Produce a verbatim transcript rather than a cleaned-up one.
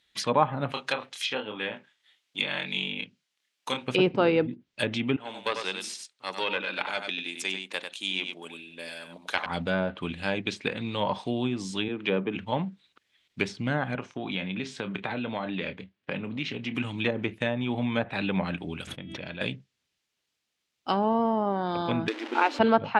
بصراحة أنا فكّرت في شغلة يعني كنت إيه بافكّر طيب؟ أجي أجيب لهم puzzles هذول الألعاب اللي زي التركيب والمكعبات والهاي، بس لإنه أخوي الصغير جاب لهم بس ما عرفوا يعني لسه بيتعلموا على اللعبة، فإنه بديش أجيب لهم لعبة ثانية وهم ما اتعلموا على الأولى، فهمتِ علي؟ فكنت آه، بدي أجيب عشان ما لهم